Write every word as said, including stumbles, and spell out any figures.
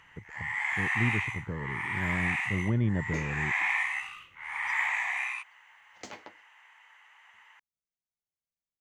the, the leadership ability, you know, the winning ability.